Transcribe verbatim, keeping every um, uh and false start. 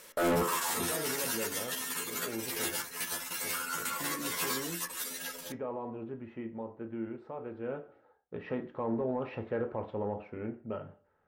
Qidalandırıcı bir şey madde deyil. Sadəcə şey, qanda olan şəkəri parçalamaq üçün. Bəli.